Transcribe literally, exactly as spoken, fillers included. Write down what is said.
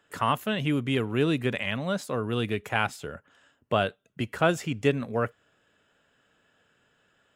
confident he would be a really good analyst or a really good caster. But because he didn't work